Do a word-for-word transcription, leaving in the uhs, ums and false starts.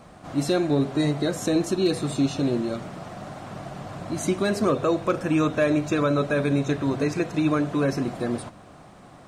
इसे हम बोलते हैं क्या, सेंसरी एसोसिएशन एरिया। इस सीक्वेंस में होता है, ऊपर थ्री होता है, नीचे वन होता है, फिर नीचे टू होता है, इसलिए थ्री वन टू ऐसे लिखते हैं हम इसको।